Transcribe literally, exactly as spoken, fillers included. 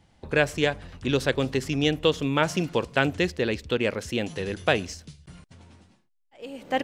democracia y los acontecimientos más importantes de la historia reciente del país. Estar